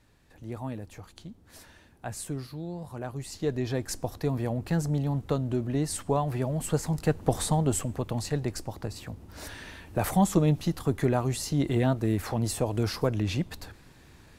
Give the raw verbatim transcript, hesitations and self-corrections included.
l'Iran et la Turquie. À ce jour, la Russie a déjà exporté environ quinze millions de tonnes de blé, soit environ soixante-quatre pour cent de son potentiel d'exportation. La France, au même titre que la Russie, est un des fournisseurs de choix de l'Égypte.